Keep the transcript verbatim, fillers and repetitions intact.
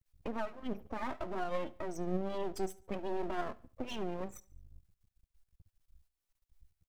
if I really thought about it as me just thinking about things,